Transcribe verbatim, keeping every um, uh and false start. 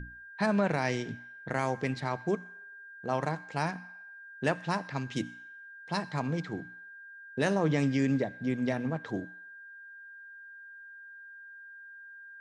ถ้าเมื่อไรเราเป็นชาวพุทธเรารักพระแล้วพระทำผิดพระทำไม่ถูกและเรายังยืนหยัดยืนยันว่าถูก